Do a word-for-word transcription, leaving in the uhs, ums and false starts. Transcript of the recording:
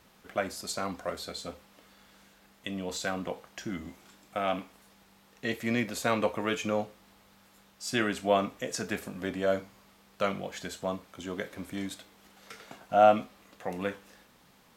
replace the sound processor in your Sound Dock two. Um, if you need the Sound Dock Original Series one, it's a different video. Don't watch this one because you'll get confused, um, probably.